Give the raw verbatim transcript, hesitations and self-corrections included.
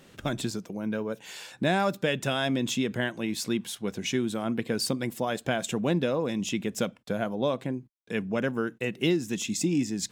punches at the window. But now it's bedtime, and she apparently sleeps with her shoes on because something flies past her window, and she gets up to have a look, and whatever it is that she sees is